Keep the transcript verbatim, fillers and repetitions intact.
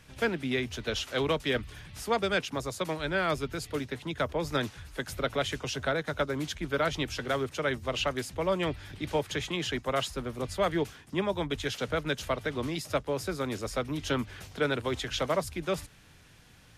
w N B A czy też w Europie. Słaby mecz ma za sobą Enea A Z S Politechnika Poznań. W ekstraklasie koszykarek akademiczki wyraźnie przegrały wczoraj w Warszawie z Polonią i po wcześniejszej porażce we Wrocławiu nie mogą być jeszcze pewne czwartego miejsca po sezonie zasadniczym. Trener Wojciech Szawarski dost